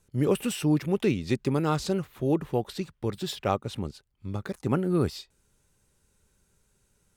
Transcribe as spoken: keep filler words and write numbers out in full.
مےٚ اوس نہٕ سوچمتُے ز تمن آسن فورڈ فوکسٕکۍ پرزٕ سٹاکس منٛز مگر تمن ٲسۍ۔